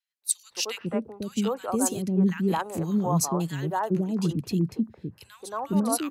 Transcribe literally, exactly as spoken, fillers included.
Zurückstecken, durchorganisieren, lange im Voraus, egal wie die Politik. Genauso